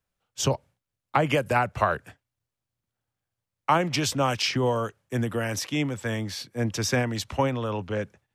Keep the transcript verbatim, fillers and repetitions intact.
So I get that part. I'm just not sure in the grand scheme of things, and to Sammy's point a little bit,